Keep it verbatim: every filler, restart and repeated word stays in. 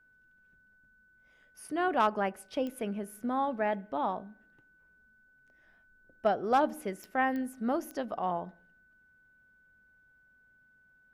Snowdog likes chasing his small red ball, but loves his friends most of all.